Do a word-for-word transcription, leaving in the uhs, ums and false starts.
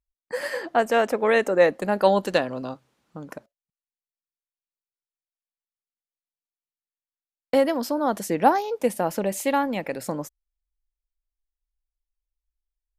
あ、じゃあチョコレートでってなんか思ってたんやろな。なんか。え、でもその私、ライン ってさ、それ知らんやけど、その、